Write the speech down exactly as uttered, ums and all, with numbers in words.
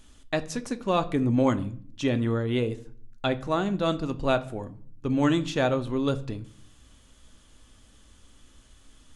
At six o'clock in the morning, January eighth, I climbed onto the platform. The morning shadows were lifting.